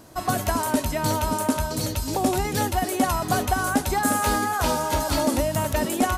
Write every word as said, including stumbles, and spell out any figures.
बता जा मोहे नगरिया बता जा मोहे नगरिया